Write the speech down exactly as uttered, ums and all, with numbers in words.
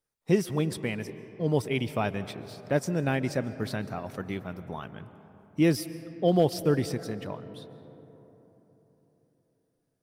His wingspan is almost eighty-five inches. That's in the ninety-seventh percentile for defensive linemen. He has almost thirty-six inch arms.